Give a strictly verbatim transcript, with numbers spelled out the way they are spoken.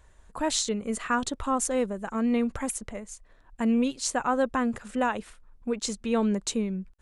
The question is how to pass over the unknown precipice and reach the other bank of life, which is beyond the tomb.